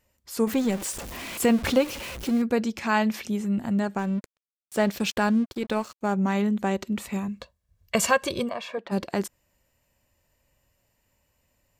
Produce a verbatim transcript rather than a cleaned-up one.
So wie jetzt. Sein Blick ging über die kahlen Fliesen an der Wand. Sein Verstand jedoch war meilenweit entfernt. Es hatte ihn erschüttert, als